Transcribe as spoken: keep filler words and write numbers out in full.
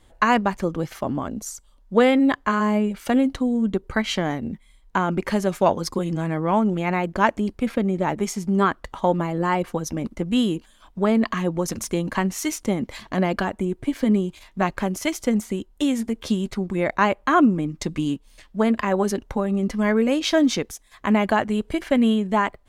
I battled with for months. When I fell into depression um, because of what was going on around me, and I got the epiphany that this is not how my life was meant to be, when I wasn't staying consistent, and I got the epiphany that consistency is the key to where I am meant to be, when I wasn't pouring into my relationships, and I got the epiphany that